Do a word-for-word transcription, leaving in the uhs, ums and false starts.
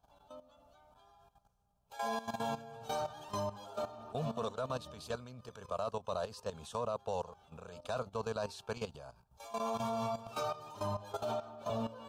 Un programa especialmente preparado para esta emisora por Ricardo de la Espriella.